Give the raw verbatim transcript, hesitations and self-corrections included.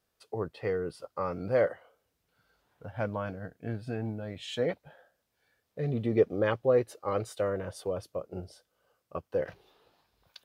or tears on there. The headliner is in nice shape, and you do get map lights, OnStar, and S O S buttons up there.